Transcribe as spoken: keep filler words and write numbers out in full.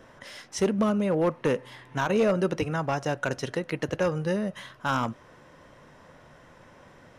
சிறுபான்மை ஓட்டு நிறைய வந்து பார்த்திங்கன்னா பாஜக கிடச்சிருக்கு. கிட்டத்தட்ட வந்து